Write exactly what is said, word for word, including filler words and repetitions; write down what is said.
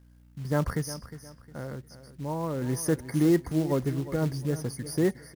bien précis. Euh, typiquement, euh, les sept clés pour euh, développer un business à succès.